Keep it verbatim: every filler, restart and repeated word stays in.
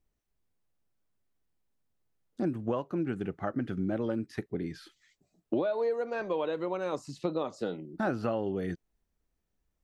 And welcome to the Department of Metal Antiquities, where we remember what everyone else has forgotten. As always.